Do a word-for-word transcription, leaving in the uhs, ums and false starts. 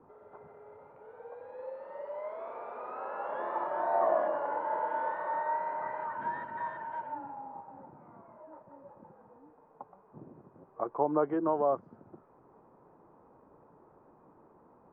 Ach komm, da geht noch was.